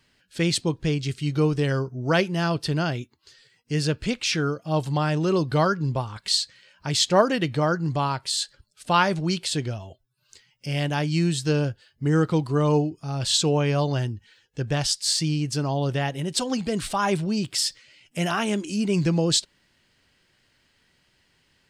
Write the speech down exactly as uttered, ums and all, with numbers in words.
Facebook page, if you go there right now tonight, is a picture of my little garden box. I started a garden box five weeks ago, and I used the Miracle-Gro uh, soil and the best seeds and all of that. And it's only been five weeks, and I am eating the most